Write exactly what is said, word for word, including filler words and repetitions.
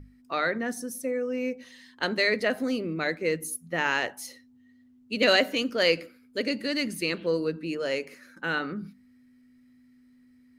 are necessarily. Um, there are definitely markets that, you know, I think like like a good example would be like, um,